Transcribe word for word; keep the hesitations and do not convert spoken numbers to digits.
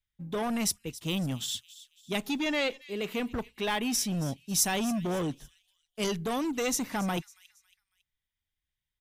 dones pequeños. Y aquí viene el ejemplo clarísimo, Usain Bolt, el don de ese jamaicano